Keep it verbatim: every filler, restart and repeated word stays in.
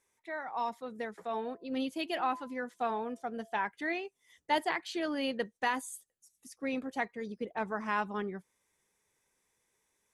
off of their phone, when you take it off of your phone from the factory, that's actually the best screen protector you could ever have on your phone.